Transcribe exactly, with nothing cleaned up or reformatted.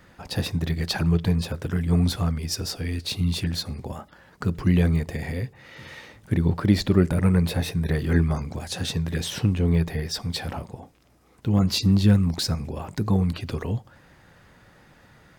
자신들에게 잘못된 자들을 용서함에 있어서의 진실성과 그 분량에 대해, 그리고 그리스도를 따르는 자신들의 열망과 자신들의 순종에 대해 성찰하고, 또한 진지한 묵상과 뜨거운 기도로